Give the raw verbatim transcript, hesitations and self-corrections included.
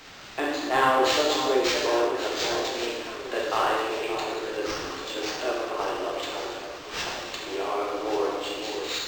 And now such a great thought comes out to me that I hate her as just as I loved her. We are the Lord Jesus.